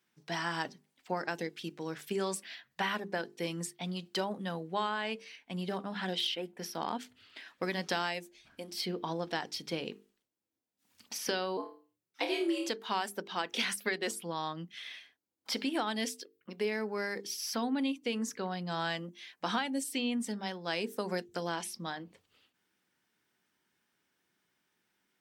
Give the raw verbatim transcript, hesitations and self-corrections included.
bad for other people or feels bad about things and you don't know why and you don't know how to shake this off. We're going to dive into all of that today. So I didn't mean to pause the podcast for this long. To be honest, there were so many things going on behind the scenes in my life over the last month.